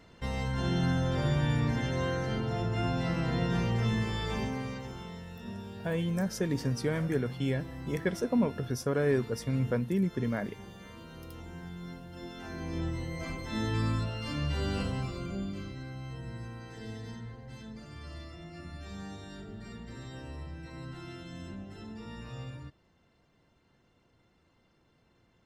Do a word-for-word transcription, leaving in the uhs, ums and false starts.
Aina se licenció en Biología y ejerce como profesora de educación infantil y primaria.